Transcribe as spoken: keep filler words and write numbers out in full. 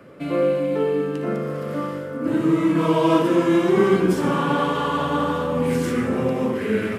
눈 어두운 자